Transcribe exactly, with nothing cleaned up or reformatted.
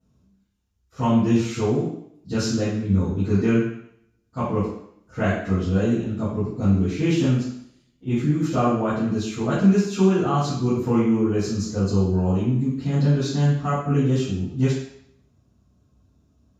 from this show, just let me know, because there are a couple of characters, right, and a couple of conversations. If you start watching this show, I think this show is also good for your listening skills overall. Even if you can't understand properly, just just